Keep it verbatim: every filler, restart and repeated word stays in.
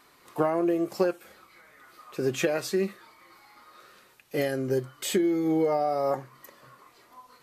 grounding clip to the chassis, and the two uh,